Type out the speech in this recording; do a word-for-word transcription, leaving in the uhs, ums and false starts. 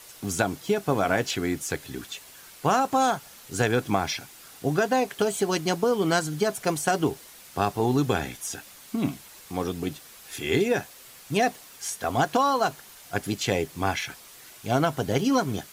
В замке поворачивается ключ. «Папа!» — зовет Маша. «Угадай, кто сегодня был у нас в детском саду?» Папа улыбается. «Хм, может быть, фея?» «Нет, стоматолог!» — отвечает Маша. «И она подарила мне